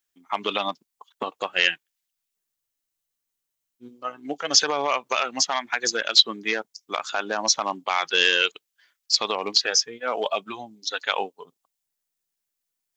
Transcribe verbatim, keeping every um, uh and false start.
الحمد لله أنا اخترتها يعني. ممكن أسيبها بقى, بقى مثلا حاجة زي ألسن ديت، لا خليها مثلا بعد اقتصاد وعلوم سياسية، وقبلهم ذكاء